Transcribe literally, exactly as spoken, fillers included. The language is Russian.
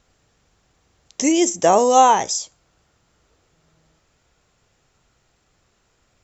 ты сдалась